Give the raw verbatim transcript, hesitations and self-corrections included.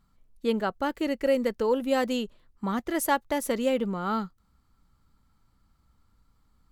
எங்க அப்பாக்கு இருக்குற இந்த தோல் வியாதி மாத்திரை சாப்பிட்டா சரியாயிடுமா?